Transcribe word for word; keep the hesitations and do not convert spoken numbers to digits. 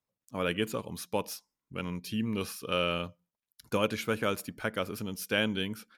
Aber da geht es auch um Spots. Wenn ein Team, das äh, deutlich schwächer als die Packers ist in den Standings,